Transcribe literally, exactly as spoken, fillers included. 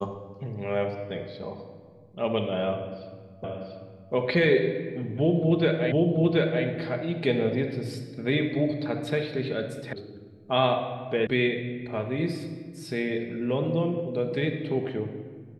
Ja, das denke ich auch. Aber naja. Okay, wo wurde ein, wo wurde ein K I-generiertes Drehbuch tatsächlich als Text? A. Be- B. Paris, C. London oder D. Tokio?